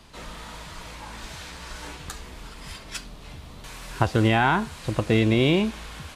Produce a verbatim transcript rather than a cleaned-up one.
Hasilnya seperti ini.